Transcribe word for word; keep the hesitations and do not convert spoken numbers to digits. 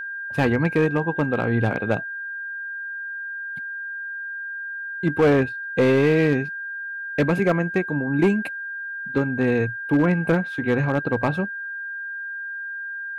O sea, yo me quedé loco cuando la vi, la verdad. Y pues es, es básicamente como un link donde tú entras, si quieres ahora te lo paso,